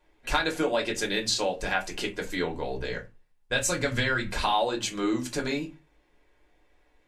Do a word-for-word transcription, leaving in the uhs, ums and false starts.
kind of feel like it's an insult to have to kick the field goal there. That's like a very college move to me.